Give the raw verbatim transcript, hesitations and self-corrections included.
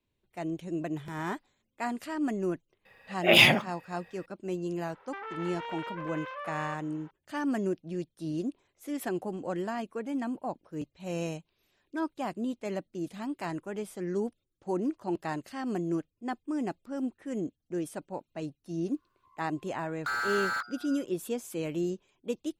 กันถึงปัญหาการฆ่ามนุษย์ผ่านมาข่าวข่าวเกี่ยวกับแม่หญิงลาวตกเป็นเหยื่อของขบวนการฆ่ามนุษย์อยู่จีนสื่อสังคมออนไลน์ก็ได้นำออกเผยแพร่นอกจากนี้แต่ละปีทางการก็ได้สรุปผลของการฆ่ามนุษย์นับมื้อนับเพิ่มขึ้นโดยเฉพาะไปจีนตามที่ อาร์ เอฟ เอ วิทยุเอเชียเสรีได้ติด